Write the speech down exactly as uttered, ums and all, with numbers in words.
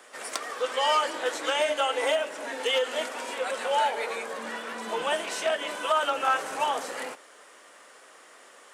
The Lord has laid on him the iniquity of us all. And when he shed his blood on that cross,